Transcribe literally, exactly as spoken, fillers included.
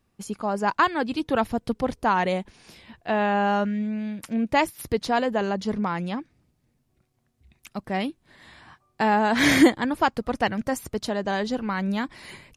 cosa. Hanno addirittura fatto portare um, un test speciale dalla Germania, ok? Uh, hanno fatto portare un test speciale dalla Germania